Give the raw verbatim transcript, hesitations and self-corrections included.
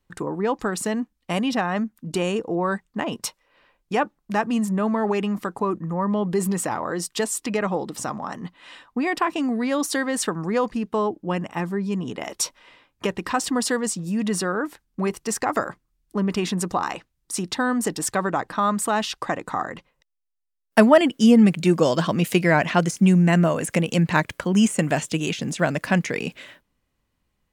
to a real person anytime, day or night. Yep, that means no more waiting for, quote, normal business hours just to get a hold of someone. We are talking real service from real people whenever you need it. Get the customer service you deserve with Discover. Limitations apply. See terms at discover.com slash credit card. I wanted Ian McDougall to help me figure out how this new memo is going to impact police investigations around the country.